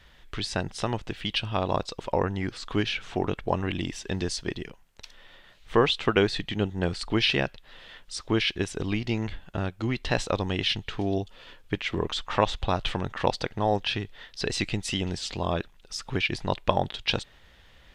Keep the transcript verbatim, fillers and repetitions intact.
present some of the feature highlights of our new Squish four point one release in this video. First, for those who do not know Squish yet, Squish is a leading uh, G U I test automation tool which works cross-platform and cross-technology. So as you can see in this slide, Squish is not bound to just